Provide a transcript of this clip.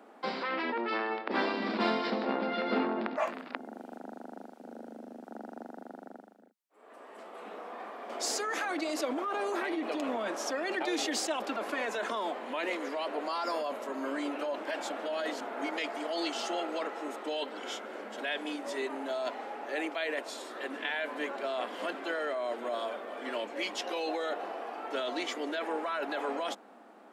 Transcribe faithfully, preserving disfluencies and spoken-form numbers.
Sir, how are you? It's Amato. How you doing? Sir, introduce yourself to the fans at home. My name is Rob Amato. I'm from Marine Dog Pet Supplies. We make the only short waterproof dog leash. So that means in uh, anybody that's an avid uh, hunter or uh, you know, a beach goer, the leash will never rot, it'll never rust.